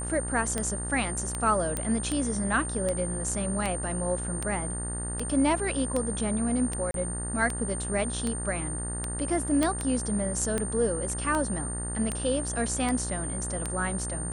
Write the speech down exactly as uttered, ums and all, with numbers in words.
fruit process of France is followed and the cheese is inoculated in the same way by mold from bread, it can never equal the genuine imported, marked with its Red Sheep brand, because the milk used in Minnesota Blue is cow's milk, and the caves are sandstone instead of limestone.